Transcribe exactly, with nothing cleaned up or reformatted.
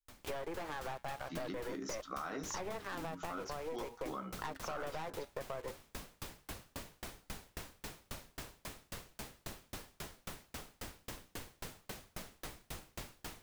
یاری به هموطن داده بشه. اگر هموطن مایله که از کالابد استفاده